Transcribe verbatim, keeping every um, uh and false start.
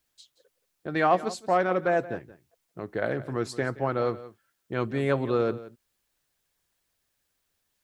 And the office is probably not a bad thing. Okay. From a standpoint of, you know, being able to